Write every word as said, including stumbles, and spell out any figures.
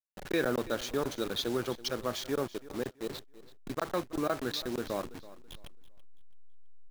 fer anotacions de les seues observacions de cometes i va calcular les seues òrbites.